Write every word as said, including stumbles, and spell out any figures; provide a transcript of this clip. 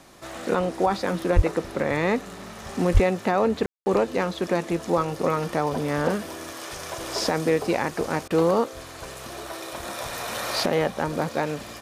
lengkuas yang sudah digeprek, kemudian daun jeruk purut yang sudah dibuang tulang daunnya, sambil diaduk-aduk saya tambahkan